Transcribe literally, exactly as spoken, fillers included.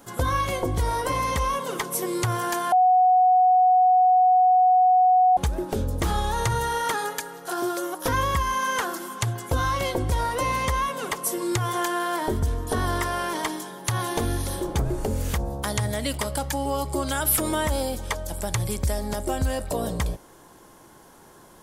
Kwa kapu kuna fuma eh, napanalita napanwe ponde.